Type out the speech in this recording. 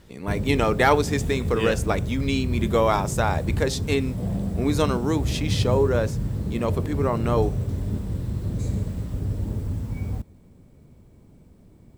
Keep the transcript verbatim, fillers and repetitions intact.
Like, you know, that was his thing for the yeah. rest. Like, you need me to go outside. Because in when we was on the roof, she showed us, you know, for people who don't know,